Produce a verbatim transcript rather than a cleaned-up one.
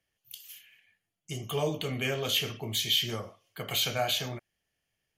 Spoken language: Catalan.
Inclou també la circumcisió, que passarà a ser una